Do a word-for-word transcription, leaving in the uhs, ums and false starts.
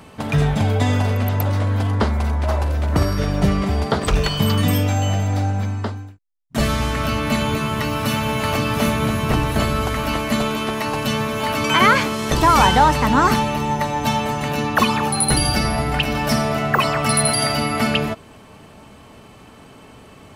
どうしたの？